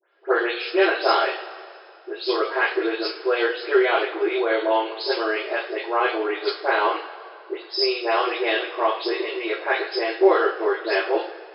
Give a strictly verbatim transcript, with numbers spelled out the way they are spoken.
Kurdish genocide. This sort of hacktivism flares periodically where long-simmering ethnic rivalries are found. It's seen now and again across the India-Pakistan border, for example,